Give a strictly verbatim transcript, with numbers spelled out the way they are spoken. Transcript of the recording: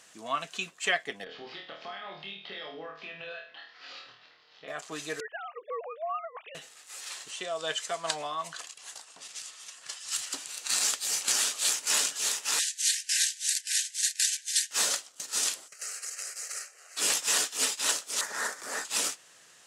You want to keep checking this. We'll get the final detail work into it after we get it. You see how that's coming along?